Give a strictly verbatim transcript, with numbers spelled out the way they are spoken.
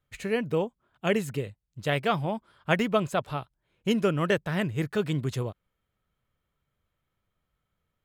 Restaurant ᱫᱚ ᱟᱹᱲᱤᱥ ᱜᱮ, ᱡᱟᱭᱜᱟ ᱦᱚᱸ ᱟᱹᱰᱤ ᱵᱟᱝ ᱥᱟᱯᱷᱟ ᱾ ᱤᱧ ᱫᱚ ᱱᱚᱸᱰᱮ ᱛᱟᱦᱮᱱ ᱦᱤᱨᱠᱷᱟᱹ ᱜᱤᱧ ᱵᱩᱡᱷᱟᱹᱣᱟ ᱾